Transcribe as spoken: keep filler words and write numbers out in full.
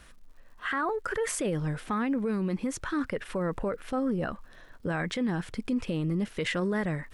How could a sailor find room in his pocket for a portfolio large enough to contain an official letter?